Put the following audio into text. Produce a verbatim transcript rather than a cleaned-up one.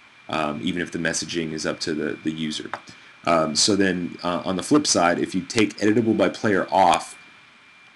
um, even if the messaging is up to the, the user. Um, so then uh, on the flip side, if you take editable by player off,